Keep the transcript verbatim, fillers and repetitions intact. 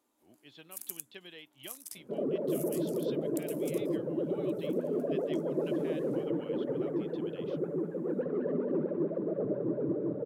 is enough to intimidate young people into a specific kind of behavior or loyalty that they wouldn't have had otherwise without the intimidation.